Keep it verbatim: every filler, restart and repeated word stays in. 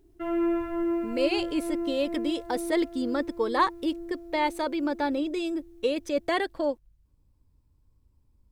में इस केक दी असल कीमत कोला इक पैसा बी मता नेईं देङ! एह् चेतै रक्खो!